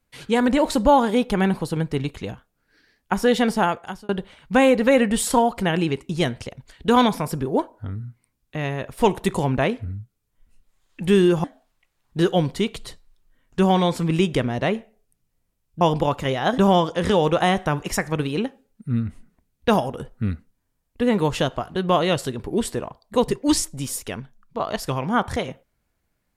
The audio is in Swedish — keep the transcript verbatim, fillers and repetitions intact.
Ja, men det är också bara rika människor som inte är lyckliga. Alltså jag känner så här, alltså, vad, är det, vad är det du saknar i livet egentligen? Du har någonstans att bo. Mm. Eh, folk tycker om dig. Mm. Du, har, du är omtyckt. Du har någon som vill ligga med dig. Du har en bra karriär. Du har råd att äta exakt vad du vill. Mm. Det har du. Mm. Du kan gå och köpa. Du bara, jag är sugen på ost idag. Gå till ostdisken. Bara, jag ska ha de här tre.